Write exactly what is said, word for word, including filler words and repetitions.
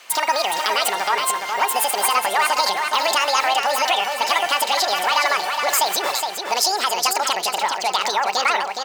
Chemical metering and maximum performance. Once the system is set up for your application, every time the operator pulls the trigger, the chemical concentration is right on the money, which saves you money. The machine has an adjustable temperature control to adapt to your working environment.